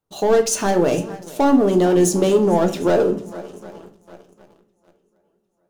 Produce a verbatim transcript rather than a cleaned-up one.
Horrocks Highway, formerly known as Main North Road.